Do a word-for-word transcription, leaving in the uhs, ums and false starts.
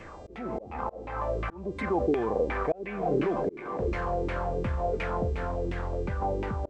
Conducido por Cari Roque.